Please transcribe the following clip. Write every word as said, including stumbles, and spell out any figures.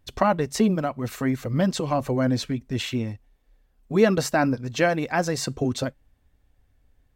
is proudly teaming up with Free for Mental Health Awareness Week this year. We understand that the journey as a supporter